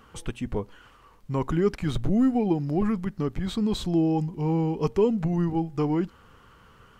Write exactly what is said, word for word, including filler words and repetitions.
Просто типа, на клетке с буйволом может быть написано слон, а, а там буйвол, давай.